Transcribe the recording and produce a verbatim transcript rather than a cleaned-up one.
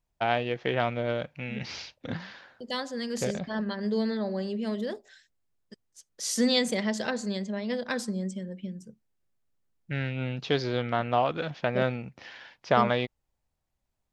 啊，也非常的嗯，就当时那个时期对，还蛮多那种文艺片，我觉得十年前还是二十年前吧，应该是二十年前的片子。嗯嗯，确实蛮老的，反对，正讲嗯了一。